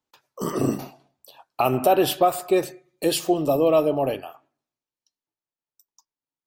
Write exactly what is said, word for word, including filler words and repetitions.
Antares Vázquez es fundadora de Morena.